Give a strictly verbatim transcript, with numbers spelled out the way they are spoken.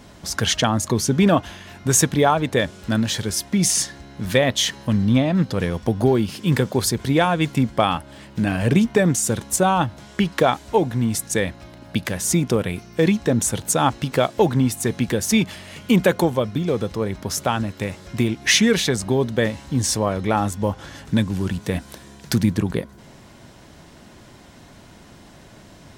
s krščansko vsebino, da se prijavite na naš razpis. Več o njem, torej o pogojih in kako se prijaviti, pa na ritemsrca pika ognjisce pika si, torej ritemsrca pika ognjisce pika si in tako vabilo, da torej postanete del širše zgodbe in svojo glasbo nagovorite tudi druge.